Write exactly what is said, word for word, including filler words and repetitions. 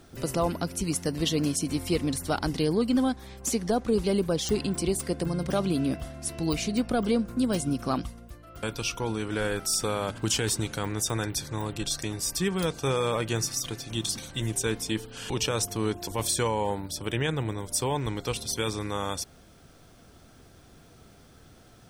По словам активиста движения сети фермерства Андрея Логинова, всегда проявляли большой интерес к этому направлению. С площадью проблем не возникло. Эта школа является участником национальной технологической инициативы от Агентства стратегических инициатив, участвует во всем современном, инновационном и то, что связано с